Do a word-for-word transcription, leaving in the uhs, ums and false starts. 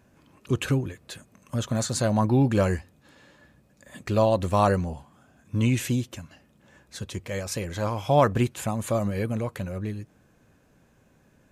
otroligt. Och jag skulle nästan säga om man googlar glad, varm och nyfiken så tycker jag jag ser det. Så jag har Britt framför mig i ögonlocken och jag blir lite